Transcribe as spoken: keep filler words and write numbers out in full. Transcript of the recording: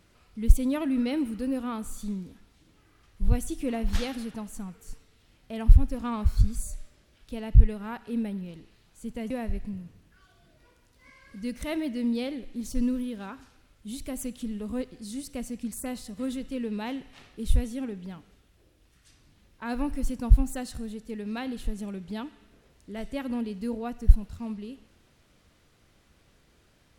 Le Seigneur lui-même vous donnera un signe. Voici que la Vierge est enceinte. Elle enfantera un fils qu'elle appellera Emmanuel, c'est-à-dire Dieu avec nous. De crème et de miel, il se nourrira jusqu'à ce qu'il, re, jusqu'à ce qu'il sache rejeter le mal et choisir le bien. Avant que cet enfant sache rejeter le mal et choisir le bien, la terre dont les deux rois te font trembler